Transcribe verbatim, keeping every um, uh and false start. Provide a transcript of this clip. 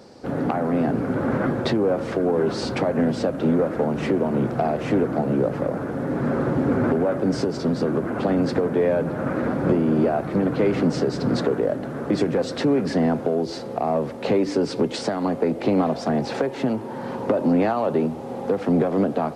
Iran, two F fours tried to intercept a U F O and shoot on the, uh, shoot upon the U F O. The weapon systems of the planes go dead. The uh, communication systems go dead. These are just two examples of cases which sound like they came out of science fiction, but in reality, they're from government documents.